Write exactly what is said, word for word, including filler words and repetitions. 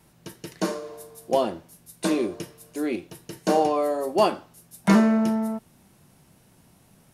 One, two, three, four, one.